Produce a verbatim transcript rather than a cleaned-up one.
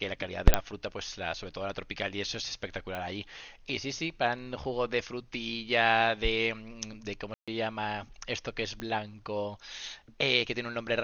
que la calidad de la fruta, pues la, sobre todo la tropical y eso es espectacular ahí. Y sí, sí, pan, jugo de frutilla, de, de ¿cómo se llama? Esto que es blanco, eh, que tiene un nombre